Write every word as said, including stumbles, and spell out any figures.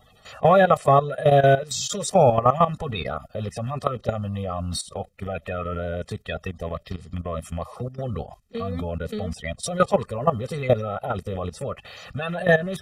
Ja, i alla fall eh, så svarar han på det. Liksom, han tar upp det här med nyans och verkar eh, tycka att det inte har varit tillräckligt med bra information då mm. angående sponsringen. Mm. Som jag tolkar honom, jag tycker det är ärligt det var lite svårt. Men eh, nu